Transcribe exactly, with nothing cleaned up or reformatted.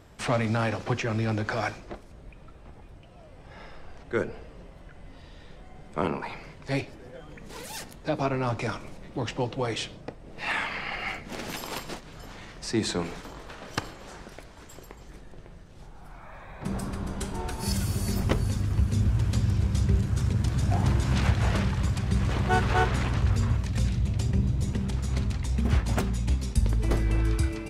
Friday night, I'll put you on the undercard. Good. Finally. Hey, tap out a knockout. Works both ways. See you soon.